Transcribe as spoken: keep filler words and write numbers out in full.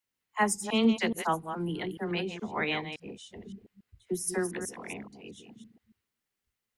has changed itself from the information orientation to service orientation.